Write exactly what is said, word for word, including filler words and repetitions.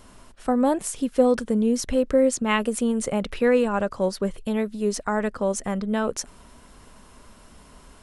For months he filled the newspapers, magazines, and periodicals with interviews, articles, and notes